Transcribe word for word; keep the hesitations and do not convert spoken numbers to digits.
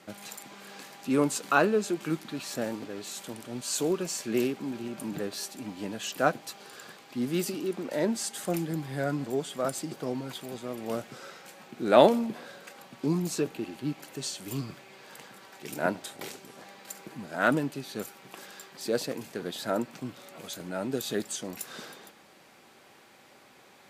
die uns alle so glücklich sein lässt und uns so das Leben leben lässt in jener Stadt, die, wie sie eben einst von dem Herrn, was war sie damals, was er war, Laun, unser geliebtes Wien, genannt wurde. Im Rahmen dieser sehr, sehr interessanten Auseinandersetzung